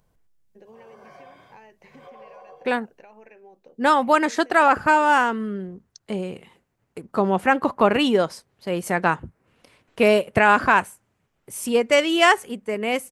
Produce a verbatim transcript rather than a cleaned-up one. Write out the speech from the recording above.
Entonces, una bendición a tener ahora tra- Claro. trabajo remoto. No, bueno, yo Entonces, trabajaba mm, eh, como francos corridos, se dice acá, que trabajás siete días y tenés